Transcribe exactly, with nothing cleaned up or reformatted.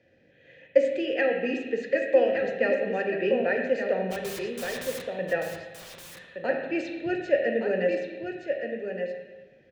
Is T L B's beskikbaar gestel om aan die wen by te staan, aan die wen by te staan vandag. Hartbeespoortse inwoners, Hartbeespoortse inwoners